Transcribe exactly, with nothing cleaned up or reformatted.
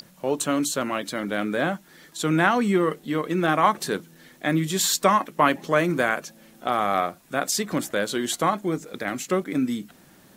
whole tone, semitone down there. So now you're you're in that octave, and you just start by playing that uh, that sequence there. So you start with a downstroke in the